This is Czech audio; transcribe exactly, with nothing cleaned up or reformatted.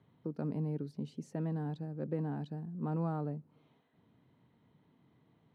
Jsou tam i nejrůznější semináře, webináře, manuály.